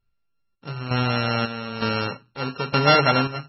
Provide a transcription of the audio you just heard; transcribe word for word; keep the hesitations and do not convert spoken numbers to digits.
Uh, el que tenga el calendario.